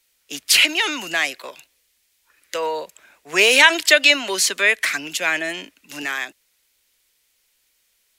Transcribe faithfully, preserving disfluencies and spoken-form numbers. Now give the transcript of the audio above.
이 체면 문화이고 또 외향적인 모습을 강조하는 문화.